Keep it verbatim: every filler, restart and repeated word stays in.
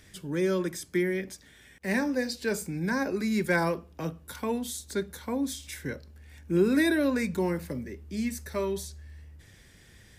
rail experience. And let's just not leave out a coast-to-coast trip, literally going from the East Coast